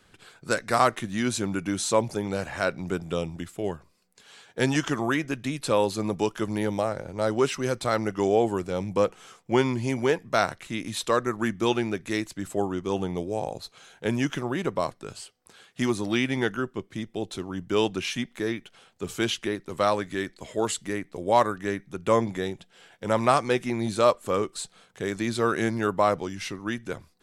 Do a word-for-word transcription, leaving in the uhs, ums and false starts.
that God could use him to do something that hadn't been done before. And you can read the details in the book of Nehemiah, and I wish we had time to go over them, but when he went back, he, he started rebuilding the gates before rebuilding the walls, and you can read about this. He was leading a group of people to rebuild the sheep gate, the fish gate, the valley gate, the horse gate, the water gate, the dung gate. And I'm not making these up, folks. Okay, these are in your Bible. You should read them.